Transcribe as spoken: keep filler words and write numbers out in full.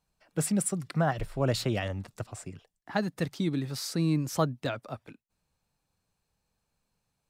بس إني الصدق ما أعرف ولا شيء عن التفاصيل. هذا التركيب اللي في الصين صدع بأبل.